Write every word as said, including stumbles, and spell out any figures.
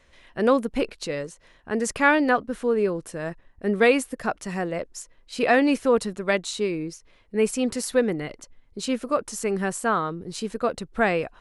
and all the pictures, and as Karen knelt before the altar and raised the cup to her lips, she only thought of the red shoes, and they seemed to swim in it, and she forgot to sing her psalm, and she forgot to pray